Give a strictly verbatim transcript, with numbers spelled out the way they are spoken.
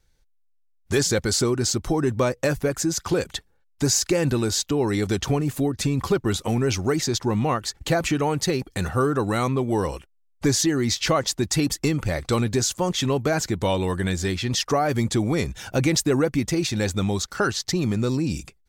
This episode is supported by F X's Clipped, the scandalous story of the twenty fourteen Clippers owner's racist remarks captured on tape and heard around the world. The series charts the tape's impact on a dysfunctional basketball organization striving to win against their reputation as the most cursed team in the league.